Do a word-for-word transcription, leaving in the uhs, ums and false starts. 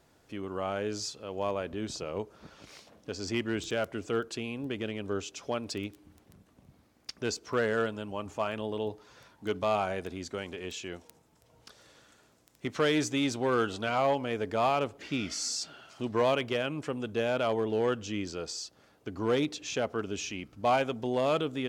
If you would rise uh, while I do so. This is Hebrews chapter thirteen, beginning in verse twenty. This prayer and then one final little goodbye that he's going to issue. He prays these words, "Now may the God of peace, who brought again from the dead our Lord Jesus, the great shepherd of the sheep, by the blood of the